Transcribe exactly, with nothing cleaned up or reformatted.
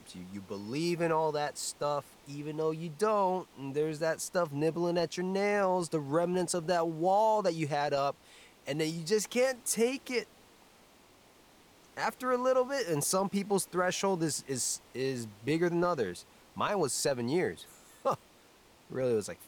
you, you believe in all that stuff, even though you don't. And there's that stuff nibbling at your nails, the remnants of that wall that you had up, and then you just can't take it. After a little bit, and some people's threshold is is is bigger than others. Mine was seven years. Really, it was like